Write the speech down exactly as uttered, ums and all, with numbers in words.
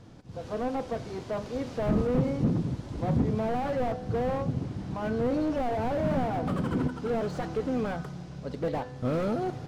Karena pakai hitam-hitam nih, Babi Malaya kok meninggal ayam. Ini harus sakit nih mah. Ojek beda. Huh?